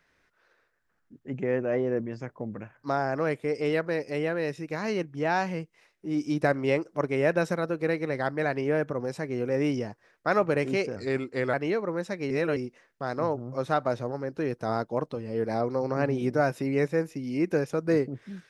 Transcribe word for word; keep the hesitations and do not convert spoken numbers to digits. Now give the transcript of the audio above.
¿Y qué detalle te piensas comprar? Mano, es que ella me, ella me decía que, ay, el viaje. Y, y también, porque ella desde hace rato quiere que le cambie el anillo de promesa que yo le di ya. Mano, pero es que ¿Viste? el, el anillo de promesa que yo le di, mano, Ujú. o sea, pasó un momento y yo estaba corto, ya yo le daba unos, unos anillitos así bien sencillitos, esos de,